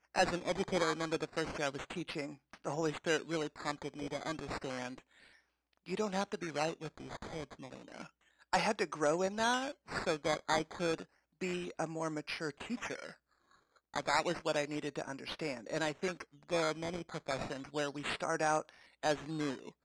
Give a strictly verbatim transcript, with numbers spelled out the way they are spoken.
As an educator, I remember the first year I was teaching, the Holy Spirit really prompted me to understand, you don't have to be right with these kids, Melina. I had to grow in that so that I could be a more mature teacher. That was what I needed to understand. And I think there are many professions where we start out as new.